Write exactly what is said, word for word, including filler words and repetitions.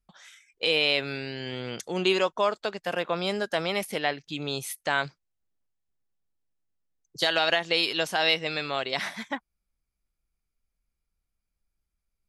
Eh, un libro corto que te recomiendo también es El alquimista. Ya lo habrás leído, lo sabes de memoria.